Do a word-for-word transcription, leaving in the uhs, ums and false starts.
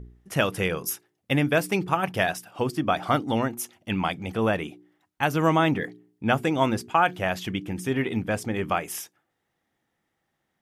Telltales, an investing podcast hosted by Hunt Lawrence and Mike Nicoletti. As a reminder, nothing on this podcast should be considered investment advice.